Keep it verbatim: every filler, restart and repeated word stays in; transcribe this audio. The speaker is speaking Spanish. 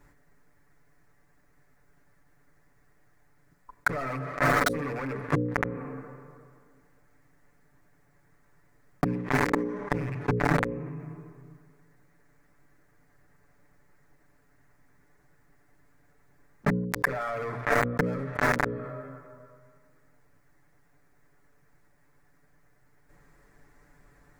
Claro, eso es lo bueno. Claro, claro.